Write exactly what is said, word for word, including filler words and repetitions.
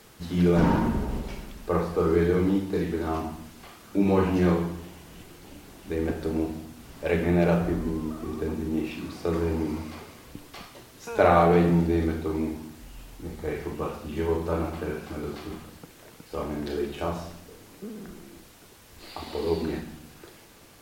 dílem prostorovědomí, který by nám umožnil, dejme tomu, regenerativní, intenzivnější usazení, strávení, dejme tomu, některých oblastí života, na které jsme dosud sami měli čas a podobně.